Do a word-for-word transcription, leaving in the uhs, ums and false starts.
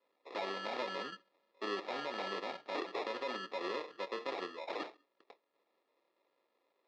Calmadament, col·locant de manera que el desordre interior de tota la vila.